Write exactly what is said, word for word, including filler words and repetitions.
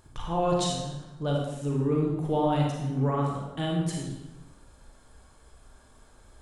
Parker left the room quiet and rather empty.